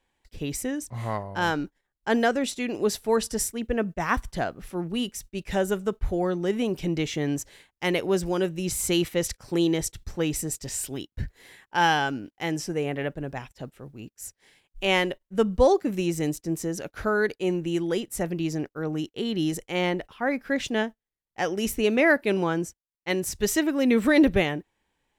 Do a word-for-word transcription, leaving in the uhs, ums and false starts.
cases. Oh. Um, another student was forced to sleep in a bathtub for weeks because of the poor living conditions, and it was one of the safest, cleanest places to sleep. Um, and so they ended up in a bathtub for weeks. And the bulk of these instances occurred in the late seventies and early eighties, and Hare Krishna, at least the American ones, and specifically New Vrindaban,